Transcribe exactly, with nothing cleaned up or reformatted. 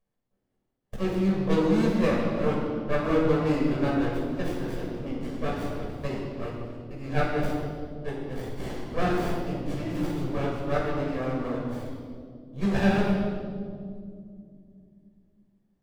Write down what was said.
If you believe him, whatever believe, remember, this doesn't mean trust in faith, right? If you have this, this, this trust in Jesus who was resurrected on earth, you have